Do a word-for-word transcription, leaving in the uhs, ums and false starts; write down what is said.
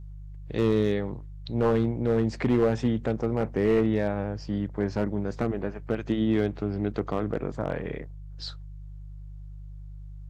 eh, no, in- no inscribo así tantas materias y pues algunas también las he perdido, entonces me toca volverlas a ver. Eso.